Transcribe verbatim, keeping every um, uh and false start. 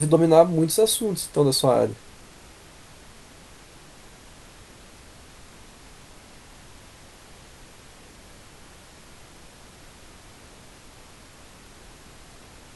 dominar muitos assuntos, então, da sua área.